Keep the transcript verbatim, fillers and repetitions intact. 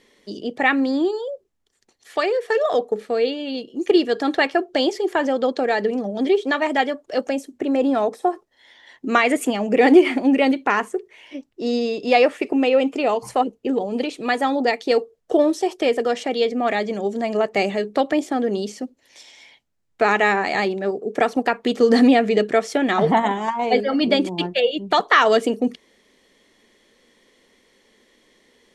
E, e para mim foi, foi louco, foi incrível. Tanto é que eu penso em fazer o doutorado em Londres. Na verdade, eu, eu penso primeiro em Oxford, mas assim, é um grande, um grande passo. E, e aí eu fico meio entre Oxford e Londres, mas é um lugar que eu com certeza gostaria de morar de novo na Inglaterra. Eu tô pensando nisso para aí meu, o próximo capítulo da minha vida profissional. Mas Ai, eu me identifiquei nossa. total, assim, com